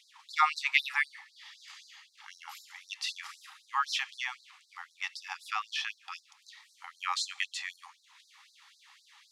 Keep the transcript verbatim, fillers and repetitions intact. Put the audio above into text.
come together, you get to worship you, you get to have fellowship, but you also get to